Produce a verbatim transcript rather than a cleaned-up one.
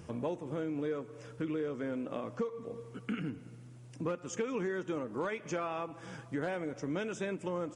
both of whom live who live in uh, Cookeville. But the school here is doing a great job. You're having a tremendous influence